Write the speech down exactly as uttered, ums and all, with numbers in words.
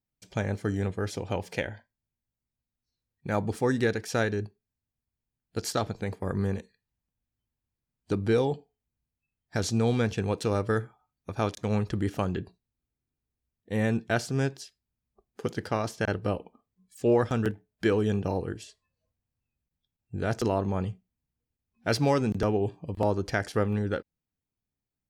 plan for universal health care. Now, before you get excited, let's stop and think for a minute. The bill has no mention whatsoever of how it's going to be funded. And estimates put the cost at about four hundred billion dollars. That's a lot of money. That's more than double of all the tax revenue that